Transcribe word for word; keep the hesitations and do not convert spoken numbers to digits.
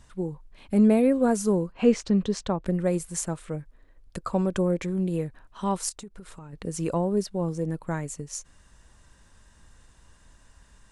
war, and Mary Loiseau hastened to stop and raise the sufferer. The Commodore drew near, half stupefied, as he always was in a crisis.